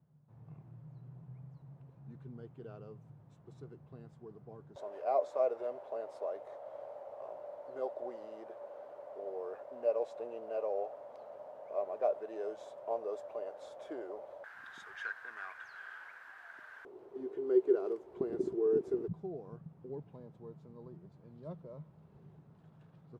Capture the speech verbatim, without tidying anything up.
You can make it out of specific plants where the bark is on the outside of them, plants like um, milkweed or nettle, stinging nettle. Um, I got videos on those plants too, so check them out. You can make it out of plants where it's in the core or plants where it's in the leaves. And yucca is a